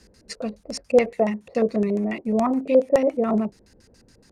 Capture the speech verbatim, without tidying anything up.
kasutas Gefe pseudonüüme Juan Gefe ja Anat.